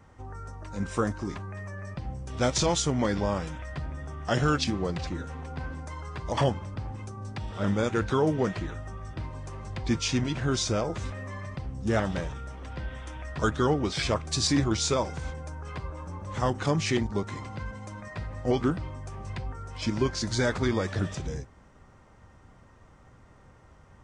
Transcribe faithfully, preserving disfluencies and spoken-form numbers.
And frankly, that's also my line. I heard you went here. Ahem. I met a girl went here. Did she meet herself? Yeah, man. Our girl was shocked to see herself. How come she ain't looking older? She looks exactly like her today.